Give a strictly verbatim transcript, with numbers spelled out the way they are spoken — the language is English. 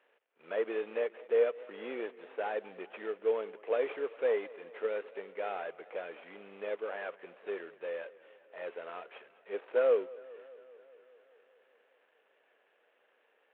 Maybe the next step for you is deciding that you're going to place your faith and trust in God because you never have considered that as an option. If so,